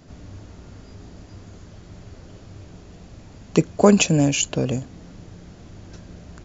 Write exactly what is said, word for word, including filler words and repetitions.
ты конченная что ли